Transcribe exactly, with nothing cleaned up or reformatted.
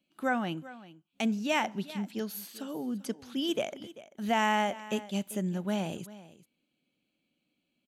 growing. And yet we can feel so depleted that it gets in the way.